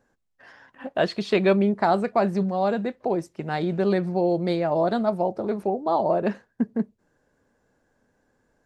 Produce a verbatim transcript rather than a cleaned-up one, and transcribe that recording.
Acho que chegamos em casa quase uma hora depois, porque na ida levou meia hora, na volta levou uma hora.